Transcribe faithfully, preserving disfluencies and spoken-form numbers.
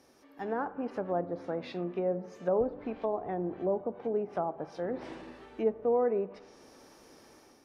And that piece of legislation gives those people and local police officers the authority to